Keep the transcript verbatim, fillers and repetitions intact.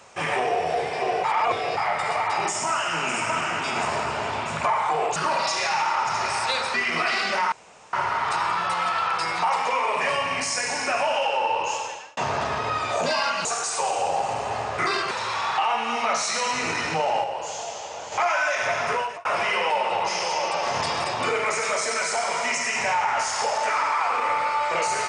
Representaciones artísticas, Cocar.